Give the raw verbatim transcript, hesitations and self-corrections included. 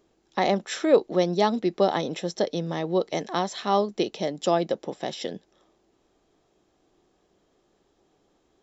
I am thrilled when young people are interested in my work and ask how they can join the profession